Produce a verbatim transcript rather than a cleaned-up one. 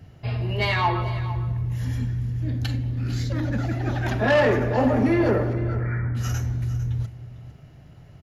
Now. Hey, over here!